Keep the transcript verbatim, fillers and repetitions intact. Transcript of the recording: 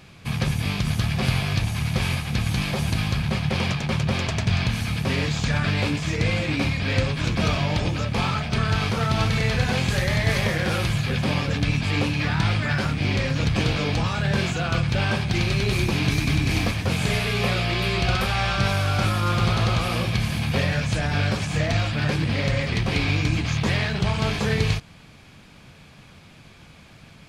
This shining city built of gold, apart from innocence. There's more than meets the eye around here. Look through the waters of the deep. The city of evil. There's a seven-headed beast and horn trees.